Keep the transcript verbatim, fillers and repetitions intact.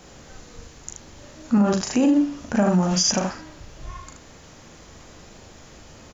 мультфильм про монстров